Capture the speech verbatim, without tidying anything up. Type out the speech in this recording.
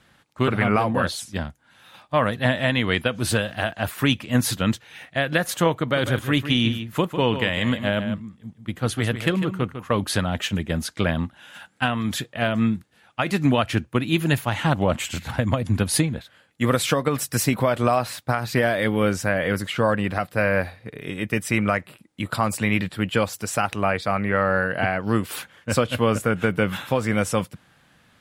Could have been a lot worse. worse. Yeah. All right. Uh, anyway, that was a, a freak incident. Uh, let's talk about, about a freaky, freaky football, football game, game um, because we had we Kilmacud Crokes in action against Glen. And um, I didn't watch it, but even if I had watched it, I mightn't have seen it. You would have struggled to see quite a lot, Pat. Yeah, it was uh, it was extraordinary. You'd have to. It did seem like you constantly needed to adjust the satellite on your uh, roof. Such was the, the, the fuzziness of the